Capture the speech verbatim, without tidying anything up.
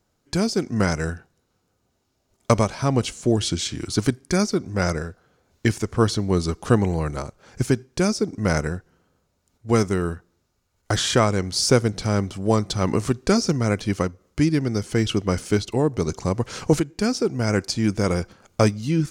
doesn't matter about how much force is used, if it doesn't matter if the person was a criminal or not, if it doesn't matter whether I shot him seven times one time, if it doesn't matter to you if I beat him in the face with my fist or a billy club, or, or if it doesn't matter to you that a, a youth